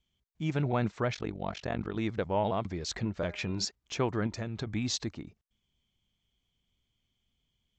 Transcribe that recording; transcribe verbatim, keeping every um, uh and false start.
Even when freshly washed and relieved of all obvious confections, children tend to be sticky.